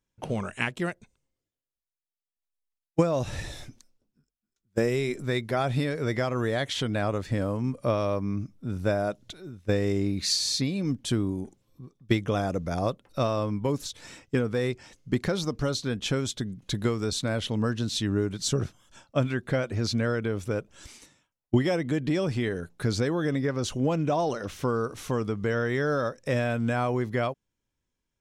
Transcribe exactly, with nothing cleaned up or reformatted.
corner. Accurate? Well, they they got him. They got a reaction out of him um, that they seem to be glad about. Um, both, you know, they because the president chose to to go this national emergency route, it sort of undercut his narrative that we got a good deal here because they were going to give us one dollar for for the barrier, and now we've got